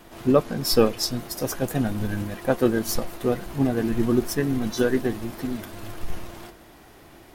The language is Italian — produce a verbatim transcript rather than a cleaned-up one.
L'open source sta scatenando nel mercato del software una delle rivoluzioni maggiori degli ultimi anni.